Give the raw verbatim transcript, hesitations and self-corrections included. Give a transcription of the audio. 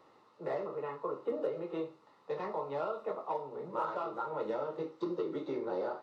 để mà Việt Nam có được chín tỷ Mỹ Kim. Thì Thắng còn nhớ cái ông Nguyễn Văn Sơn. Đặng mà nhớ cái chín tỷ Mỹ Kim này á